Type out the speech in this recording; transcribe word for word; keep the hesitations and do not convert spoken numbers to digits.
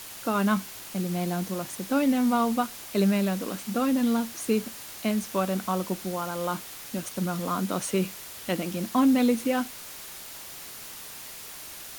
Kaana, eli meillä on tulossa se toinen vauva, eli meillä on tulossa toinen lapsi ensi vuoden alkupuolella, josta me ollaan tosi jotenkin onnellisia.